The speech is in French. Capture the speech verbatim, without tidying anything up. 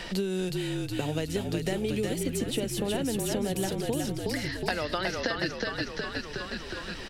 de, de, de bah on va dire, de, d'améliorer cette situation-là, même si on a de l'arthrose? Alors, dans les stades,